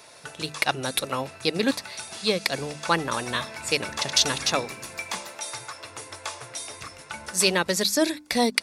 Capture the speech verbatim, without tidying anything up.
ሊቀመጡ ነው የሚሉት የቀኑ ዋና ዋና ዜናዎቻችን ናቸው። ዜና በዝርዝር ከ